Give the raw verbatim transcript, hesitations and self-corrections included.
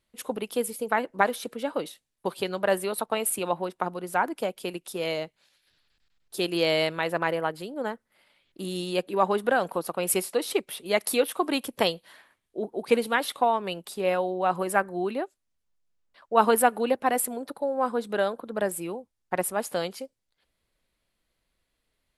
descobri que existem vai- vários tipos de arroz. Porque no Brasil eu só conhecia o arroz parborizado, que é aquele que é que ele é mais amareladinho, né? E, e o arroz branco, eu só conhecia esses dois tipos. E aqui eu descobri que tem o, o que eles mais comem, que é o arroz agulha. O arroz agulha parece muito com o arroz branco do Brasil, parece bastante.